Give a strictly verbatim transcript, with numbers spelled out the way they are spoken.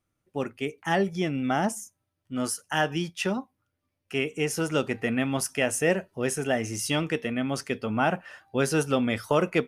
porque alguien más nos ha dicho que eso es lo que tenemos que hacer, o esa es la decisión que tenemos que tomar, o eso es lo mejor que